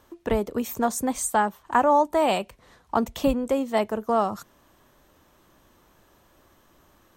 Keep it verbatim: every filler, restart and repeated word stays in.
Bryd wythnos nesaf ar ôl deg, ond cyn deuddeg o'r gloch.